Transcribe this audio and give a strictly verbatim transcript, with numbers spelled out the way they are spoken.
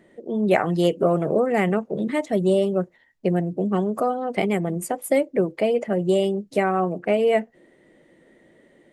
dọn dẹp đồ nữa là nó cũng hết thời gian rồi, thì mình cũng không có thể nào mình sắp xếp được cái thời gian cho một cái